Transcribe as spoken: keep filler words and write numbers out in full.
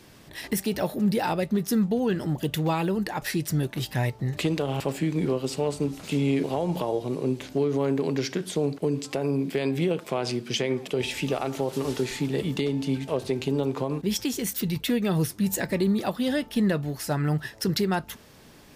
Es geht auch um die Arbeit mit Symbolen, um Rituale und Abschiedsmöglichkeiten. Kinder verfügen über Ressourcen, die Raum brauchen und wohlwollende Unterstützung. Und dann werden wir quasi beschenkt durch viele Antworten und durch viele Ideen, die aus den Kindern kommen. Wichtig ist für die Thüringer Hospizakademie auch ihre Kinderbuchsammlung zum Thema